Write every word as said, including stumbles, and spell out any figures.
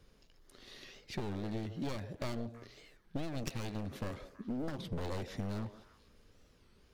Sure, Lydia. Yeah, um, we've been cading for most of my life, you know.